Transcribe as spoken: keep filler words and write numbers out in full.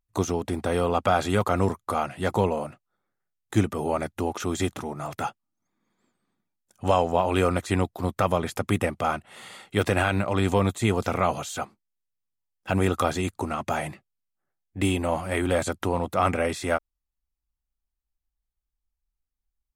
pikkusuutinta, jolla pääsi joka nurkkaan ja koloon. Kylpyhuone tuoksui sitruunalta. Vauva oli onneksi nukkunut tavallista pitempään, joten hän oli voinut siivota rauhassa. Hän vilkaisi ikkunaan päin. Dino ei yleensä tuonut Andreisia